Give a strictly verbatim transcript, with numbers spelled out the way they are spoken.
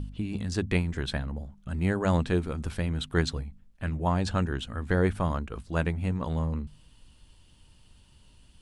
He is a dangerous animal, a near relative of the famous grizzly, and wise hunters are very fond of letting him alone.